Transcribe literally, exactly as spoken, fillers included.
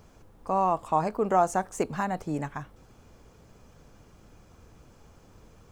ก็ขอให้คุณรอสักสิบห้านาทีนะคะ